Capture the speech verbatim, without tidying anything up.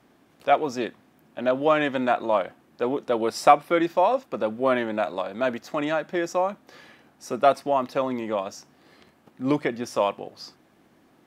That was it. And they weren't even that low. They were, they were sub thirty-five, but they weren't even that low. Maybe twenty-eight P S I. So that's why I'm telling you guys, look at your sidewalls.